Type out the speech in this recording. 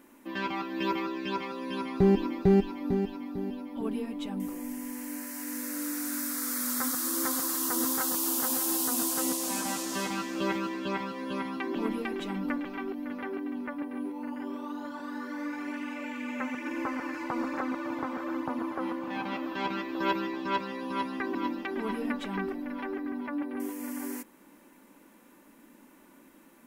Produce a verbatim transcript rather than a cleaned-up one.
Audio Jungle. Audio Jungle. Audio Jungle.